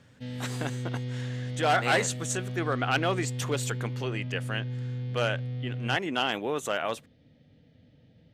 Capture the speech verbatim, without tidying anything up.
Dude, I, I specifically remember. I know these twists are completely different, but you know, ninety-nine. What was I? I was